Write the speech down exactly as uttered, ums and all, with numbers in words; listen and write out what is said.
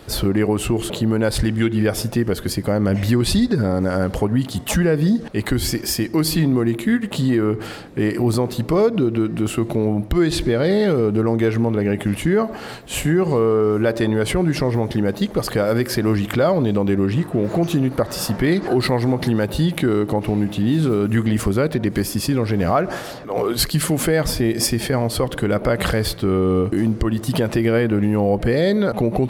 Les ressources qui menacent les biodiversités parce que c'est quand même un biocide, un, un produit qui tue la vie, et que c'est, c'est aussi une molécule qui euh, est aux antipodes de, de ce qu'on peut espérer euh, de l'engagement de l'agriculture sur euh, l'atténuation du changement climatique, parce qu'avec ces logiques-là, on est dans des logiques où on continue de participer au changement climatique euh, quand on utilise euh, du glyphosate et des pesticides en général. Donc, ce qu'il faut faire, c'est, c'est faire en sorte que la P A C reste euh, une politique intégrée de l'Union européenne, qu'on continue